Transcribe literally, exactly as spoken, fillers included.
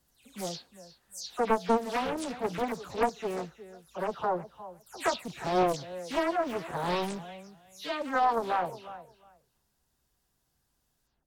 Yes. So the, the environment for being a collective, what I call, I got you kind. Yeah, I know you're kind. Yeah, you're all alike.